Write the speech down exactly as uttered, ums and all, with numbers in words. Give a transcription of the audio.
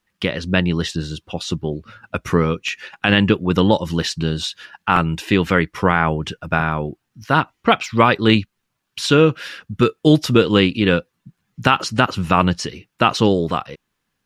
get as many listeners as possible approach and end up with a lot of listeners and feel very proud about that, perhaps rightly so, but ultimately, you know, that's that's vanity. That's all that is.